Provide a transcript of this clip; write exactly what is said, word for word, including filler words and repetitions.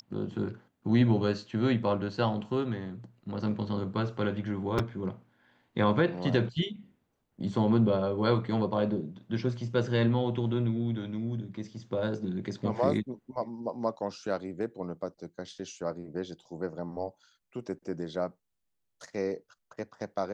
Heu, ce oui, bon, bah, si tu veux, ils parlent de ça entre eux, mais moi, ça me concerne pas, c'est pas la vie que je vois et puis voilà. Et en fait, petit à Ouais. petit, ils sont en mode, bah, ouais, OK, on va parler de de de choses qui se passent réellement autour de nous, de nous, de qu'est-ce qui se passe, de qu'est-ce qu'on Non, Moi, fait. moi, moi- moi, quand je suis arrivé, pour ne pas te cacher, je suis arrivé, j'ai trouvé vraiment, tout était déjà très, très préparé